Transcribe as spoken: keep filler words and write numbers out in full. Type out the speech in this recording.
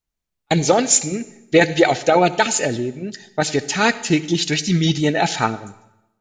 Ansonsten werden wir auf Dauer das erleben, was wir tagtäglich durch die Medien erfahren.